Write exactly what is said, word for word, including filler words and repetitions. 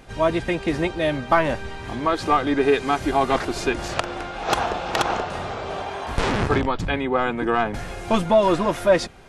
Why do you think he's nicknamed Banger? I'm most likely to hit Matthew Hoggard for six. Pretty much anywhere in the ground. Us bowlers love facing